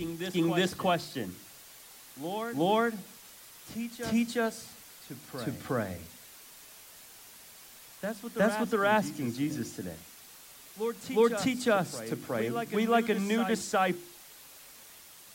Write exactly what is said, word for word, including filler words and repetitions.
this, question. this question. Lord, Lord, teach us, teach us to pray. To pray. That's what they're, That's asking, what they're asking Jesus, Jesus today. Lord, teach, Lord, us, teach us to pray. To pray. We like a, we new, like a new disciple.